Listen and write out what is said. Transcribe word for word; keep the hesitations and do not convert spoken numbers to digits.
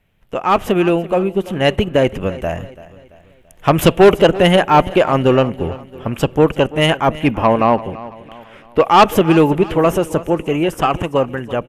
तो आप सभी लोगों का भी कुछ नैतिक दायित्व बनता है। हम सपोर्ट करते हैं आपके आंदोलन को, हम सपोर्ट करते हैं आपकी भावनाओं को, तो आप सभी लोग भी थोड़ा सा सपोर्ट करिए सार्थक गवर्नमेंट जॉब